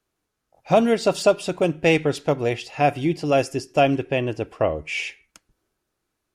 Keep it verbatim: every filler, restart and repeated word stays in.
Hundreds of subsequent papers published have utilized this time-dependent approach.